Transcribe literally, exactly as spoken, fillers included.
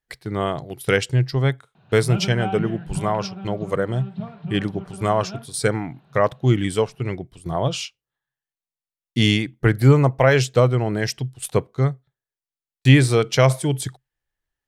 на отсрещния човек, без значение дали го познаваш от много време или го познаваш от съвсем кратко или изобщо не го познаваш. И преди да направиш дадено нещо по стъпка, ти за части от секунда